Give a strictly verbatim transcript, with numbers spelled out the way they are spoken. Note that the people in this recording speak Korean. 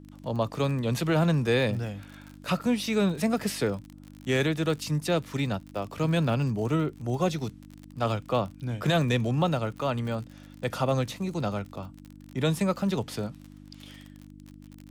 어, 막 그런 연습을 하는데 네. 가끔씩은 생각했어요. 예를 들어 진짜 불이 났다. 그러면 나는 뭐를 뭐 가지고 나갈까? 네. 그냥 내 몸만 나갈까? 아니면 내 가방을 챙기고 나갈까? 이런 생각한 적 없어요?